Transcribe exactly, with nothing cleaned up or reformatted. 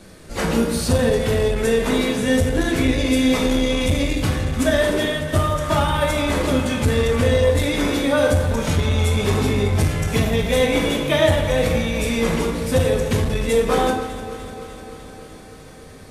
तुझसे ये मेरी जिंदगी मैंने तो पाई तुझमें मेरी हर खुशी कह गई कह गई मुझसे खुद ये बात